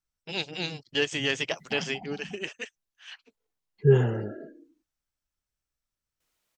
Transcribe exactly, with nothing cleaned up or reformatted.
Mhm mhm. Iya sih iya sih, Kak, bener sih.